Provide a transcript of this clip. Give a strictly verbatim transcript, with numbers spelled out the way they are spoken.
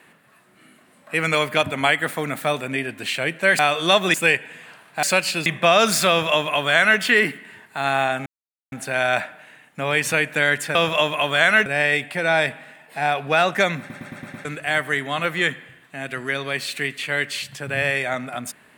Even though I've got the microphone, I felt I needed to shout there. Uh, lovely, the, uh, such as the buzz of, of, of energy and uh, noise out there to, of, of, of energy. Today, could I uh, welcome every one of you uh, to Railway Street Church today, and, and